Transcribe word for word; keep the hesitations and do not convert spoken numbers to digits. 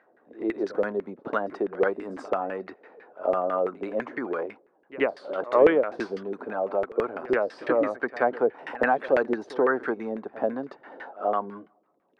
It is going to be planted right inside uh, the entryway. Yes. Uh, to, oh, yes. To the new Canal Dock Boathouse. Yes. It should uh, be spectacular. And actually, I did a story for The Independent. Um,